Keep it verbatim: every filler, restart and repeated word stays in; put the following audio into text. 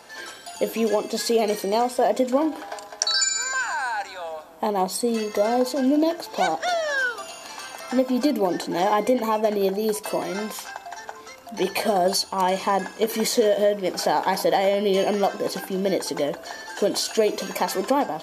if you want to see anything else that I did wrong. Mario. And I'll see you guys in the next part. And if you did want to know, I didn't have any of these coins because I had, if you heard me at the start, I said I only unlocked this a few minutes ago. So I went straight to the Castle Drybash.